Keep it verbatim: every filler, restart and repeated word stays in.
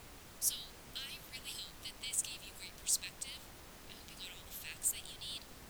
So, I really hope that this gave you great perspective. I hope you got all the facts that you need.